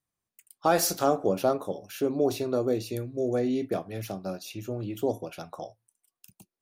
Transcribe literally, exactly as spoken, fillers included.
埃斯坦火山口是木星的卫星木卫一表面上的其中一座火山口。